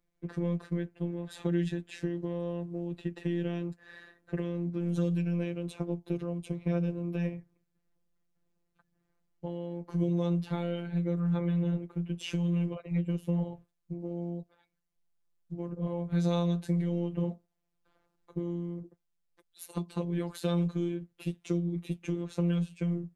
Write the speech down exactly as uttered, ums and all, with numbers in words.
그만큼의 또 막 서류 제출과 뭐 디테일한 그런 문서들이나 이런 작업들을 엄청 해야 되는데 어 그것만 잘 해결을 하면은 그래도 지원을 많이 해줘서 뭐 뭐라 회사 같은 경우도 그 스타트업 역삼 그 뒤쪽 뒤쪽 역삼 영수증